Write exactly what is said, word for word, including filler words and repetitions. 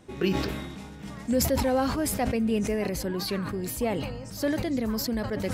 Brito. Nuestro trabajo está pendiente de resolución judicial. Solo tendremos una protección